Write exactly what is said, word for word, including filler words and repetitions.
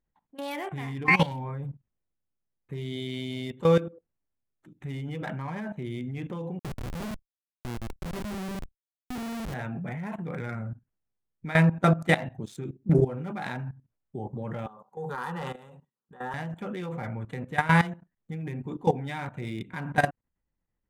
nghe rất là Thì đúng hay. rồi, thì tôi thì như bạn nói á, thì như tôi cũng là một bài hát gọi là mang tâm trạng của sự buồn đó bạn, của một ờ, cô gái này đã chót yêu phải một chàng trai, nhưng đến cuối cùng nha thì anh ta